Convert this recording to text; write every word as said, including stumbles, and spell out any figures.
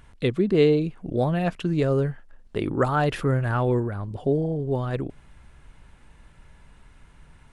Every day, one after the other, they ride for an hour around the whole wide world.